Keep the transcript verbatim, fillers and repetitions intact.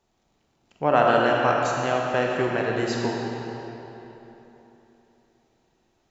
What are the landmarks near Fairfield Methodist School?